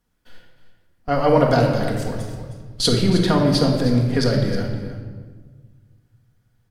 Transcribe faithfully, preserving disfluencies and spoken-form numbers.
I, I want to bat it back and forth. So he would tell me something, his idea.